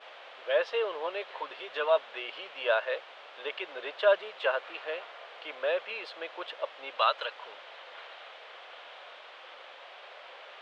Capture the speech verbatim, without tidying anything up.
वैसे उन्होंने खुद ही जवाब दे ही दिया है, लेकिन ऋचा जी चाहती हैं कि मैं भी इसमें कुछ अपनी बात रखूं।